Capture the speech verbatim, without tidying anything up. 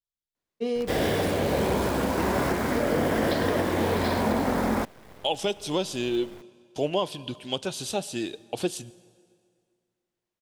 Et En fait, tu vois, c'est pour moi un film documentaire, c'est ça. C'est en fait, c'est